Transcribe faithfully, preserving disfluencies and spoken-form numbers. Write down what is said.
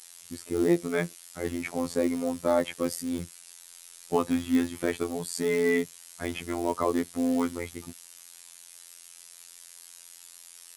do esqueleto, né? A gente consegue montar, tipo assim, quantos dias de festa vão ser, a gente vê um local depois, mas a gente tem que